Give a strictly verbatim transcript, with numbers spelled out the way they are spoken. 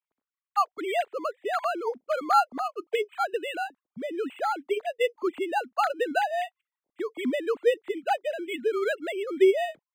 ਆਪਣੀਆਂ ਸਮੱਸਿਆਵਾਂ ਨੂੰ ਪਰਮਾਤਮਾ ਉੱਤੇ ਛੱਡ ਦੇਣਾ ਮੈਨੂੰ ਸ਼ਾਂਤੀ ਅਤੇ ਖੁਸ਼ੀ ਨਾਲ ਭਰ ਦਿੰਦਾ ਹੈ, ਕਿਉਂਕਿ ਮੈਨੂੰ ਫਿਰ ਚਿੰਤਾ ਕਰਨ ਦੀ ਜ਼ਰੂਰਤ ਨਹੀਂ ਹੁੰਦੀ ਹੈ।